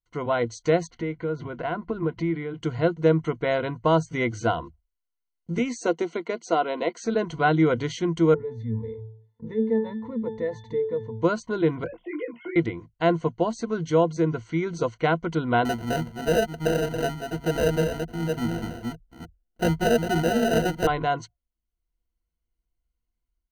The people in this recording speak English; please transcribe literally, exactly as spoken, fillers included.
provides test takers with ample material to help them prepare and pass the exam. These certificates are an excellent value addition to a resume. They can equip a test taker for personal investing and trading, and for possible jobs in the fields of capital management, finance,